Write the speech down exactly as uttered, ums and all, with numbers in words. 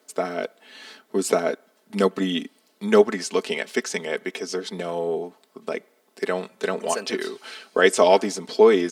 that was that nobody nobody's looking at fixing it because there's no like they don't they don't want Incentive. to, right? So all these employees